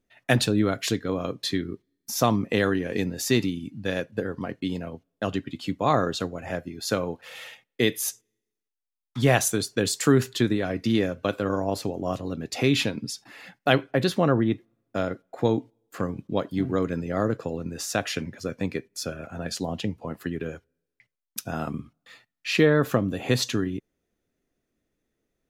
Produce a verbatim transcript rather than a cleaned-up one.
until you actually go out to some area in the city that there might be, you know, L G B T Q bars or what have you. So it's, yes, there's there's truth to the idea, but there are also a lot of limitations. I, I just want to read a quote from what you wrote in the article in this section, because I think it's a, a nice launching point for you to um, share from the history